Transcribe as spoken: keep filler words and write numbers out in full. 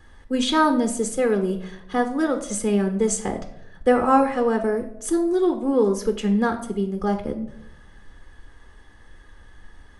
We shall necessarily have little to say on this head. There are, however, some little rules which are not to be neglected.